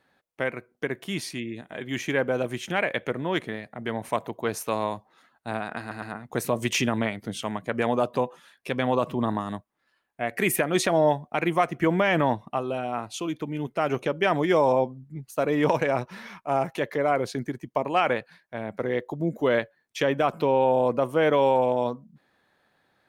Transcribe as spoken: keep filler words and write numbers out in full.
Per per chi si, ehm, riuscirebbe ad avvicinare e per noi che abbiamo fatto questo ehm, questo avvicinamento insomma, che abbiamo dato che abbiamo dato una mano. Ehm, Christian, noi siamo arrivati più o meno al solito minutaggio che abbiamo. Io, mhmm, starei ore a a chiacchierare, a sentirti parlare, ehm, perché comunque ci hai dato davvero